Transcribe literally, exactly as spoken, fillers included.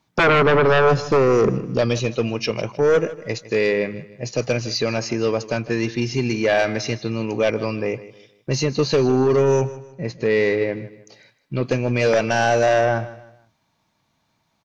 Pero la verdad, este, ya me siento mucho mejor. Este, esta transición ha sido bastante difícil y ya me siento en un lugar donde me siento seguro, este, no tengo miedo a nada.